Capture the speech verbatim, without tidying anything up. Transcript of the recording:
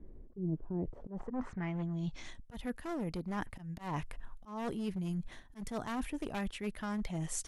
Queen of Hearts listened smilingly, but her color did not come back all evening until after the archery contest.